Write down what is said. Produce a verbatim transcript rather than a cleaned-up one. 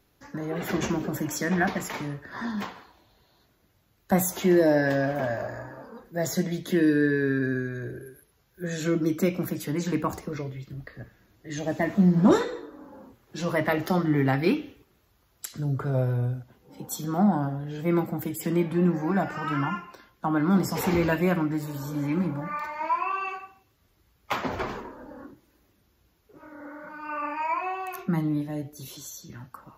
D'ailleurs, il faut que je m'en confectionne là parce que parce que euh, bah, celui que je m'étais confectionné, je l'ai porté aujourd'hui. Donc, euh, j'aurais pas le non, j'aurais pas le temps de le laver. Donc, euh, effectivement, euh, je vais m'en confectionner de nouveau là pour demain. Normalement, on est censé les laver avant de les utiliser, mais bon. Ma nuit va être difficile encore.